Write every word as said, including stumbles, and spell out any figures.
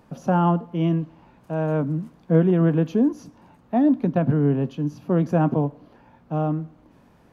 found in um, earlier religions and contemporary religions. For example, um,